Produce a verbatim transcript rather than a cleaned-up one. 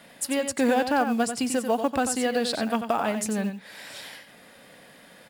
Was wir jetzt gehört haben, was diese Woche passiert ist, einfach bei Einzelnen.